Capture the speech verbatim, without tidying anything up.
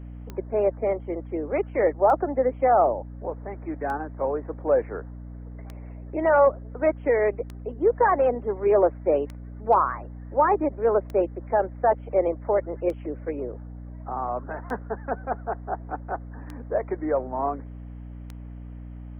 to pay attention to. Richard, welcome to the show. Well, thank you, Donna. It's always a pleasure. You know, Richard, you got into real estate. Why? Why did real estate become such an important issue for you? Um, that could be a long